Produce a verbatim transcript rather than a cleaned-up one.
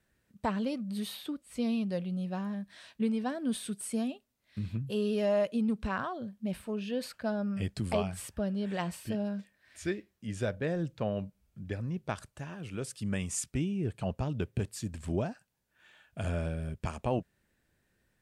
parler du soutien de l'univers. L'univers nous soutient mm-hmm. et euh, il nous parle, mais il faut juste comme être disponible à ça. Tu sais, Isabelle, ton dernier partage, là, ce qui m'inspire quand on parle de petite voix, euh, par rapport au